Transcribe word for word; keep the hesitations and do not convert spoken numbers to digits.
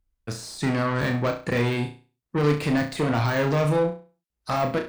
you know, and what they really connect to on a higher level. Uh, but